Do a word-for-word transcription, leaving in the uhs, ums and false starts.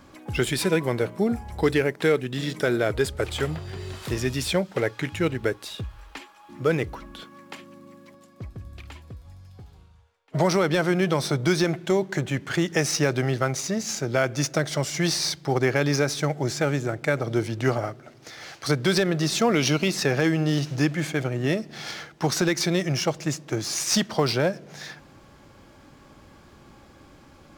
Je suis Cédric Van Der Poel, co-directeur du Digital Lab d'Espatium, les éditions pour la culture du bâti. Bonne écoute. Bonjour et bienvenue dans ce deuxième talk du prix S I A deux mille vingt-six, la distinction suisse pour des réalisations au service d'un cadre de vie durable. Pour cette deuxième édition, le jury s'est réuni début février pour sélectionner une shortlist de six projets